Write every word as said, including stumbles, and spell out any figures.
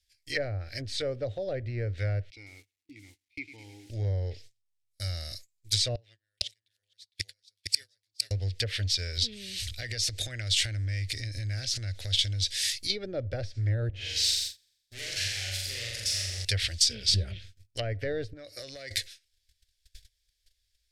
Yeah, and so the whole idea that uh, you know people will uh, dissolve differences. Mm. I guess the point I was trying to make in, in asking that question is even the best marriage differences. Yeah. Like there is no uh, like